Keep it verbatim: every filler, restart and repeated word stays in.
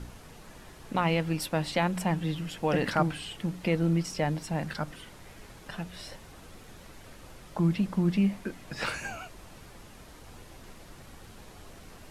Nej, jeg ville spørge stjernetegn, fordi du spurgte, du, du gættede mit stjernetegn. Krebs. Krebs. Goody, goody.